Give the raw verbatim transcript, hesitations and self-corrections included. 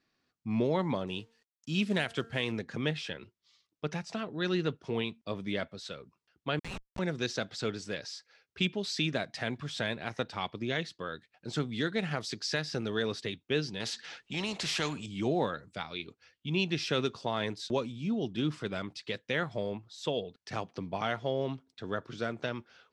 more money even after paying the commission. But that's not really the point of the episode. My main point of this episode is this. People see that ten percent at the top of the iceberg. And so if you're going to have success in the real estate business, you need to show your value. You need to show the clients what you will do for them to get their home sold, to help them buy a home, to represent them,